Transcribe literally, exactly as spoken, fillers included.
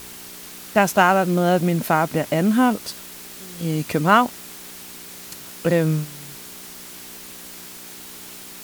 Der starter den med, at min far bliver anholdt i København. Øhm,